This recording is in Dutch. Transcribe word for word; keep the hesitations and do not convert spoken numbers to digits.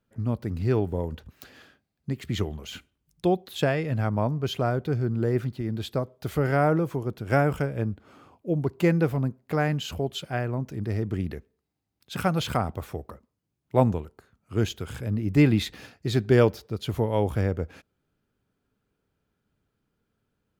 Notting Hill woont. Niks bijzonders. Tot zij en haar man besluiten hun leventje in de stad te verruilen voor het ruige en onbekende van een klein Schots eiland in de Hebriden. Ze gaan er schapen fokken. Landelijk, rustig en idyllisch is het beeld dat ze voor ogen hebben.